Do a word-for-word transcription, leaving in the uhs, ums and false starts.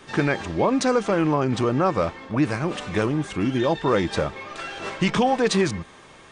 connect one telephone line to another without going through the operator. He called it his